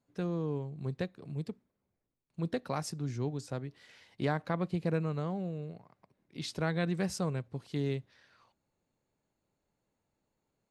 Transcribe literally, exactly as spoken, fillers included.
muita, muito, muita classe do jogo, sabe? E acaba que, querendo ou não, estraga a diversão, né? Porque